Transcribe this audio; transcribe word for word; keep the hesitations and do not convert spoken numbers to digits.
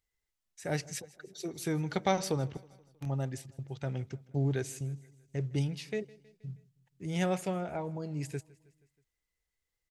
Você acha que você, você- você nunca passou, né, por uma analista de comportamento pura, assim. É bem diferente. Em relação a, a humanista,